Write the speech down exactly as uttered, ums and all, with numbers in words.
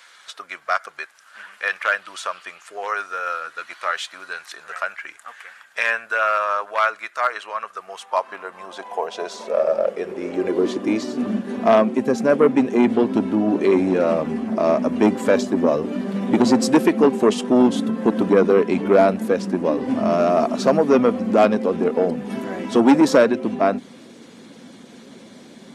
to give back a bit mm-hmm. and try and do something for the, the guitar students in the right. country. Okay. And uh, while guitar is one of the most popular music courses uh, in the universities, um, it has never been able to do a, um, uh, a big festival because it's difficult for schools to put together a grand festival. Uh, some of them have done it on their own. Right. So we decided to ban